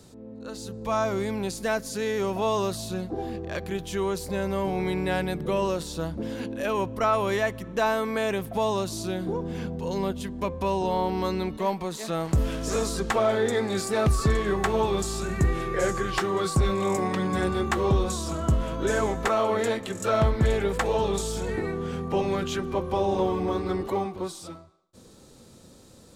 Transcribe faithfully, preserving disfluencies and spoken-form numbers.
Засыпаю, и мне снятся ее волосы. Я кричу во сне, но у меня нет голоса. Лево-право я кидаю, мерив полосы. Полночи по поломанным компасам. Засыпаю, и мне снятся ее волосы. Я кричу во сне, но у меня нет голоса. Лево-право я кидаю, мерив полосы. Полночи по поломанным компасам.